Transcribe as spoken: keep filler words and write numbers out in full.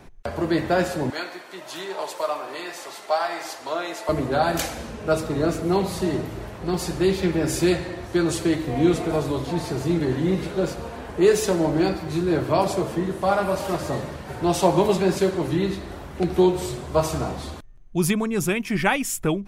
Aproveitar esse momento e pedir aos paranaenses, aos pais, mães, familiares das crianças, não se, não se deixem vencer pelos fake news, pelas notícias inverídicas. Esse é o momento de levar o seu filho para a vacinação. Nós só vamos vencer o Covid com todos vacinados. Os imunizantes já estão